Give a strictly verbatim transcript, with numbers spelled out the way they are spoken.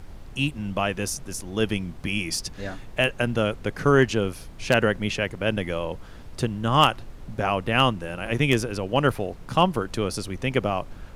eaten by this this living beast. Yeah. And, and the, the courage of Shadrach, Meshach, Abednego to not bow down then, I think is, is a wonderful comfort to us as we think about